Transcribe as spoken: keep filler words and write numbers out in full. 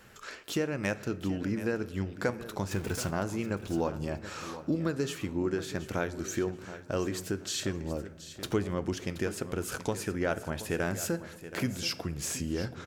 que era neta do líder de um campo de concentração nazi na Polónia, uma das figuras centrais do filme A Lista de Schindler. Depois de uma busca intensa para se reconciliar com esta herança, que desconhecia,